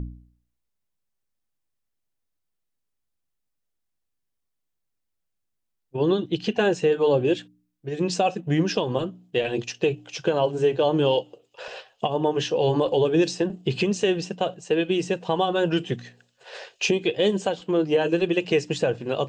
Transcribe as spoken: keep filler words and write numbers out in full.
Bunun iki tane sebebi olabilir. Birincisi artık büyümüş olman. Yani küçükte küçükken aldığın zevki almıyor almamış olma, olabilirsin. İkinci sebebi ise, ta- sebebi ise tamamen Rütük. Çünkü en saçma yerleri bile kesmişler filmde.